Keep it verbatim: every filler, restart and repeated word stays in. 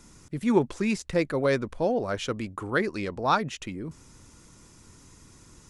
If you will please take away the pole, I shall be greatly obliged to you."